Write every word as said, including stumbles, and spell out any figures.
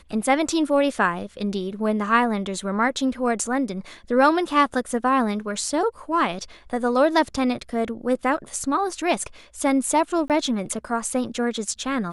In seventeen forty-five, indeed, when the Highlanders were marching towards London, the Roman Catholics of Ireland were so quiet that the Lord Lieutenant could, without the smallest risk, send several regiments across Saint George's Channel.